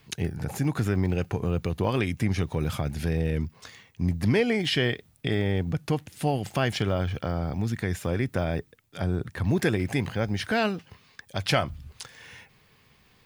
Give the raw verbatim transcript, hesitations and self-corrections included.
עשינו כזה מין רפרטואר לעיתים של כל אחד, ונדמה לי שבטופ ארבע חמש של המוזיקה הישראלית, על כמות הלעיתים, מבחינת משקל, את שם.